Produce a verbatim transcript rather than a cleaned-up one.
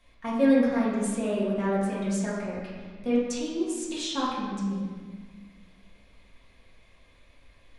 I feel inclined to say, with Alexander Selkirk, their tameness is shocking to me.